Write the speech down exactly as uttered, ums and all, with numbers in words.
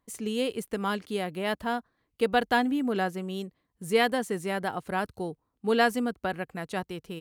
اس لیے استعمال کیا گیا تھا کہ برطانوی ملازمین زیادہ سے زیادہ افراد کو ملازمت پر رکھنا چاہتے تھے۔